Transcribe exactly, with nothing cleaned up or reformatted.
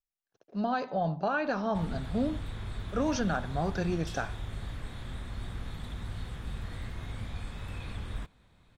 Mei oan beide hannen in hûn rûn se nei de motorrider ta.